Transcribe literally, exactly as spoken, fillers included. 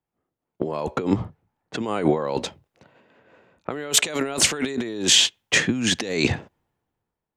Welcome to my world. I'm your host, Kevin Rutherford. It is Tuesday,